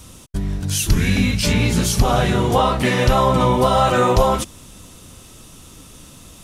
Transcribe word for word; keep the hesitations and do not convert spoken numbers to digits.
Sweet Jesus, while you're walking on the water, won't you